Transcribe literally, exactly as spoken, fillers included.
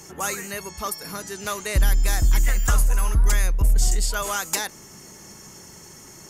Why you never posted, huh? Just know that I got it. I can't post it on the gram, but for shit show I got it.